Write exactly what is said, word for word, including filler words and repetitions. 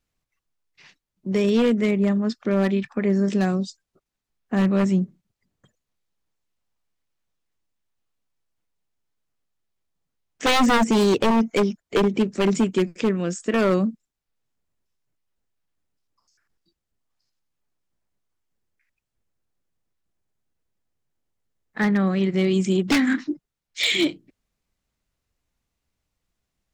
De ir, deberíamos probar ir por esos lados, algo así. Pues así, el, el, el tipo, el sitio que él mostró. Ah, no, ir de visita.